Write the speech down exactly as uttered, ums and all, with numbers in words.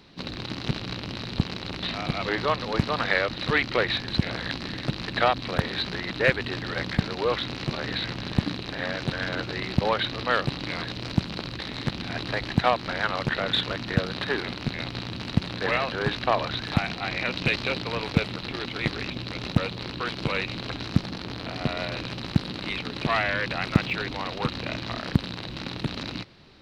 Uh, we're going to, we're going to have three places there. The top place, the deputy director, the Wilson place, and uh, the Voice of America place. I think the top man, I'll try to select the other two. Yeah. Fit well, into his policy. I, I hesitate just a little bit for two or three reasons, Mister President. In the first place, uh, he's retired. I'm not sure he'd want to work that hard.